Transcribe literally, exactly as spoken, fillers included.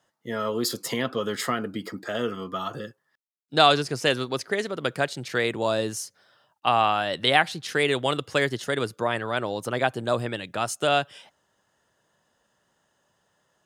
you know, at least with Tampa, they're trying to be competitive about it. No, I was just going to say, what's crazy about the McCutchen trade was uh, they actually traded, one of the players they traded was Brian Reynolds, and I got to know him in Augusta.